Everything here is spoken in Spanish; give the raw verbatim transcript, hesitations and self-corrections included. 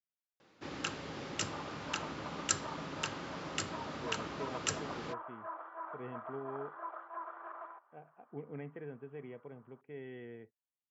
Por ejemplo, a- a- una interesante sería, por ejemplo, que